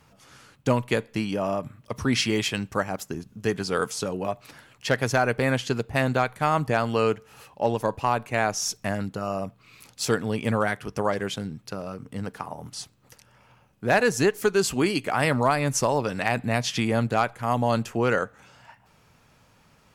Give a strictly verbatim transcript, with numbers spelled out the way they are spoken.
don't get the uh, appreciation perhaps they, they deserve. So uh, check us out at banished to the pen dot com. Download all of our podcasts and uh, certainly interact with the writers and uh, in the columns. That is it for this week. I am Ryan Sullivan at nats g m dot com on Twitter.